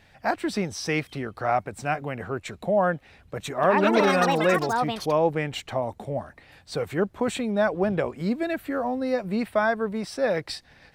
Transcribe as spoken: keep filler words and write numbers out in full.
Atrazine's safe to your crop. It's not going to hurt your corn, but you are limited on the label to twelve inch tall corn. So if you're pushing that window, even if you're only at V five or V six,